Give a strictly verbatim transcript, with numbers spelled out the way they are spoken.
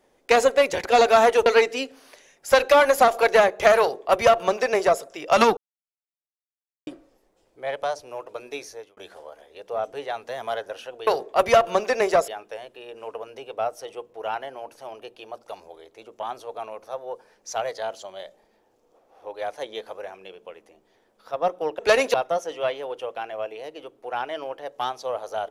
कह सकते हैं झटका लगा है जो चल रही थी, सरकार ने साफ कर दिया है, ठहरो अभी आप मंदिर नहीं जा सकती। आलोक, मेरे पास नोटबंदी से जुड़ी खबर है, ये तो आप भी जानते हैं, हमारे दर्शक भी तो अभी आप मंदिर नहीं जा जानते हैं कि नोटबंदी के बाद से जो पुराने नोट थे उनकी कीमत कम हो गई थी। जो पाँच सौ का नोट था वो साढ़े चार सौ में हो गया था, ये खबरें हमने भी पढ़ी थी। खबर कोलकाता से जो आई है वो चौंकाने वाली है कि जो पुराने नोट है पाँच सौ और हजार